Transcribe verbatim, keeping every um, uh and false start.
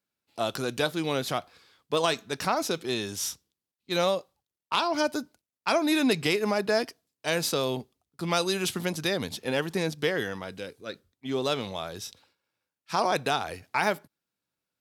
because uh, I definitely want to try. But like the concept is, you know, I don't have to. I don't need a negate in my deck, and so because my leader just prevents damage and everything that's barrier in my deck, like U eleven wise. How do I die? I have